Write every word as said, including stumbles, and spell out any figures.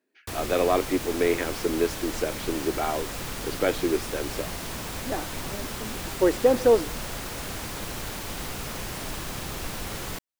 uh, that a lot of people may have some misconceptions about, especially with stem cells. Yeah, for stem cells,